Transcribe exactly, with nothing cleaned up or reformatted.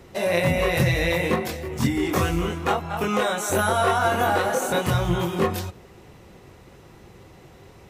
जीवन अपना सारा सनम